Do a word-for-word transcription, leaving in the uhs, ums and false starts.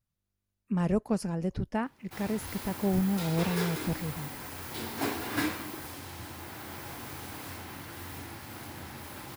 Marokoz galdetuta, elkarrizketako une gogorrena etorri da.